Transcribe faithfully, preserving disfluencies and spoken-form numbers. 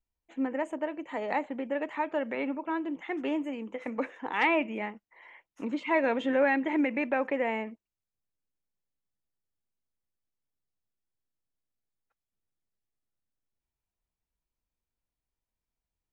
في المدرسة درجة ح- قاعد في البيت درجة حرارته أربعين، وبكرة عنده امتحان بينزل يمتحن برضه. عادي يعني. مفيش حاجة، مش اللي هو يمتحن من البيت بقى وكده يعني.